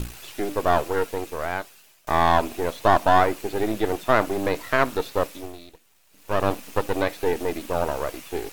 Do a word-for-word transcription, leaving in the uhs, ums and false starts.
scoop about where things are at. Um, you know, stop by, because at any given time we may have the stuff you need, but, but the next day it may be gone already too.